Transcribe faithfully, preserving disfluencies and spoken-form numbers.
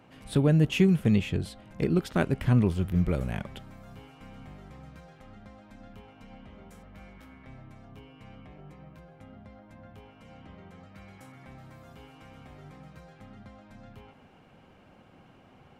so when the tune finishes, it looks like the candles have been blown out.